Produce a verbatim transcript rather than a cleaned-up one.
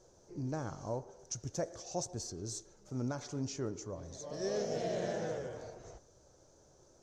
now to protect hospices from the national insurance rise. Yeah.